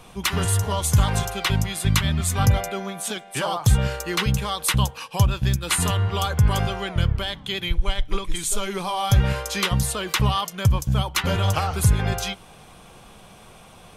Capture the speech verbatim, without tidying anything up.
Who crisscross dancing to the music, man, it's like I'm doing TikToks. Yeah. yeah, we can't stop, hotter than the sunlight. Brother in the back getting whacked, looking so high. Gee, I'm so fly, I've never felt better. Huh. This energy